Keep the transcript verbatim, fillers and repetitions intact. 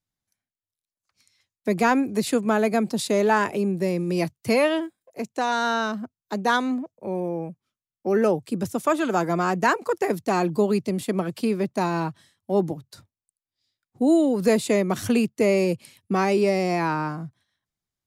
וגם, זה שוב מעלה גם את השאלה, אם זה מייתר את האדם או, או לא. כי בסופו של דבר, גם האדם כותב את האלגוריתם שמרכיב את הרובוט. הוא זה שמחליט אה, מהי אה,